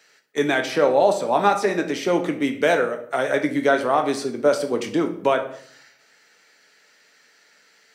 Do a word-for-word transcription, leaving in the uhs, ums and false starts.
in that show also. I'm not saying that the show could be better. I, I think you guys are obviously the best at what you do, but